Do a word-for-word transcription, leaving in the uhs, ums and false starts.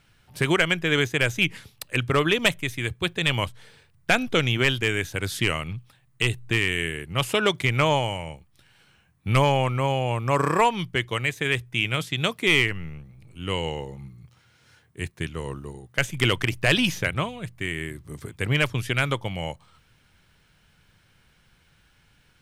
Seguramente debe ser así. El problema es que si después tenemos tanto nivel de deserción, este, no solo que no, no, no, no rompe con ese destino, sino que lo, este, lo, lo casi que lo cristaliza, ¿no? Este, termina funcionando como